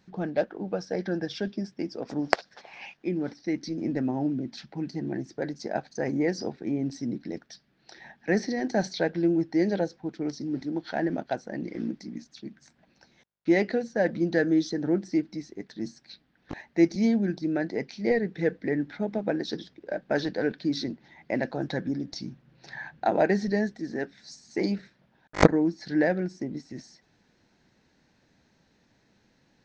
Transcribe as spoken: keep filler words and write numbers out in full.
conduct oversight on the shocking state of roads in Ward thirteen in the Mangaung Metropolitan Municipality after years of A N C neglect. Residents are struggling with dangerous potholes in Modimokhane, Makasane and Mutivi streets. Vehicles are being damaged and road safety is at risk. The D A will demand a clear repair plan, proper budget allocation and accountability. Our residents deserve safe roads, reliable services.